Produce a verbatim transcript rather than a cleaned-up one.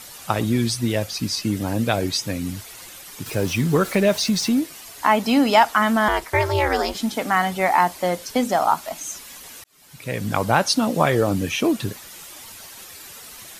I use the F C C land values thing because you work at F C C? I do, yep. I'm uh, currently a relationship manager at the Tisdale office. Okay, now that's not why you're on the show today.